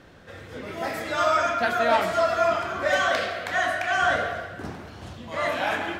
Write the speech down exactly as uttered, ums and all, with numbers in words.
Catch the arm. Catch the arm.